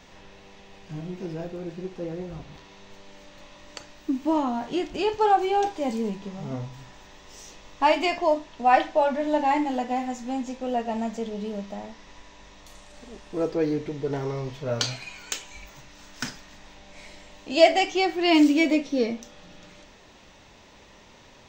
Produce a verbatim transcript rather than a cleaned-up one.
हम तो जाके और फिर तैयारी ना वाह ये ये पर अभी और तैयारी होगी वाह हाय देखो व्हाइट पाउडर लगाए ना लगाए हस्बैंड जी को लगाना जरूरी होता है पूरा तो यूट्यूब बनाना छुड़ा रहा ये देखिए फ्रेंड ये देखिए